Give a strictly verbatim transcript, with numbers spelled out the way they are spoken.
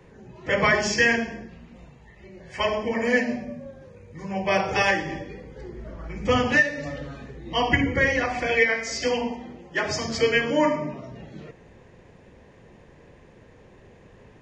Peuple haïtien, femme connaît, nous nos batailles. Vous entendez? En plus, pays a fait réaction, il a sanctionné le monde.